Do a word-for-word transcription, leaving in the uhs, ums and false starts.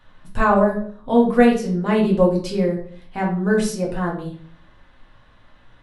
power, O great and mighty Bogatyr, have mercy upon me.